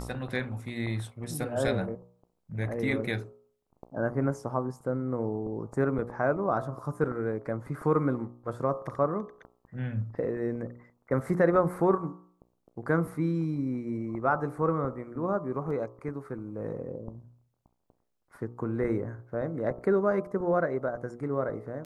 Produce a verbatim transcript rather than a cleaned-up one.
استنوا ترم وفي صحابي استنوا سنة. ايوه ده كتير ايوه. كده. انا في ناس صحابي استنوا ترم بحاله عشان خاطر كان في فورم مشروع التخرج. امم. كان في تقريبا فورم، وكان في بعد الفورم ما بيملوها بيروحوا يأكدوا في ال في الكلية، فاهم؟ يأكدوا بقى، يكتبوا ورقي بقى، تسجيل ورقي، فاهم؟